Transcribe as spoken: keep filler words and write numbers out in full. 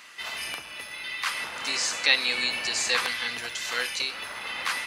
This Kanye with the seven hundred thirty.